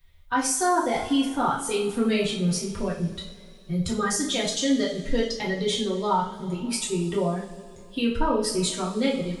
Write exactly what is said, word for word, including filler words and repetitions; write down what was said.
I saw that he thought the information was important, and to my suggestion that we put an additional lock on the extreme door, he opposed a strong negative.